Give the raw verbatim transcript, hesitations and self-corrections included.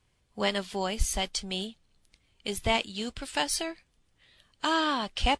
when a voice said to me, "Is that you, Professor?" "Ah, Cap.